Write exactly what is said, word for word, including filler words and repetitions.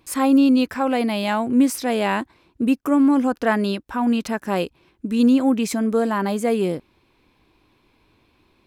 शाइनीनि खावलायनायाव, मिश्राया विक्रम मल्हत्रानि फावनि थाखाय बिनि अ'डिशनबो लानाय जायो।